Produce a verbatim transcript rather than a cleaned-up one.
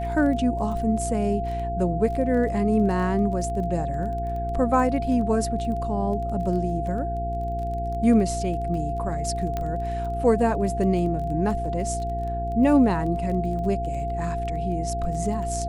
heard you often say the wickeder any man was the better, provided he was what you call a believer? You mistake me, cries Cooper, for that was the name of the Methodist. No man can be wicked after he is possessed.